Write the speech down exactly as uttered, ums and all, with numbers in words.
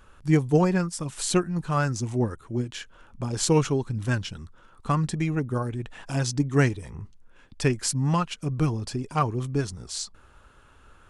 the avoidance of certain kinds of work which, by social convention, come to be regarded as degrading, takes much ability out of business.